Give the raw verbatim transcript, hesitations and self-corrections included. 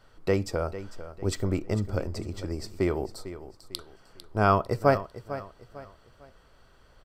data, data which can be input into each of these fields. Now, if I, if I